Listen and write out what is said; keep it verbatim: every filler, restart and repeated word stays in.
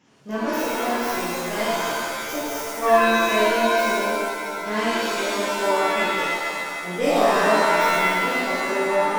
Number sequence is Z six one seven two nine zero four eight, and they are